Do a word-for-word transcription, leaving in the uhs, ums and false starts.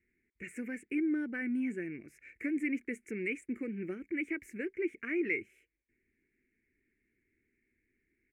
Dass sowas immer bei mir sein muss. Können Sie nicht bis zum nächsten Kunden warten? Ich hab's wirklich eilig.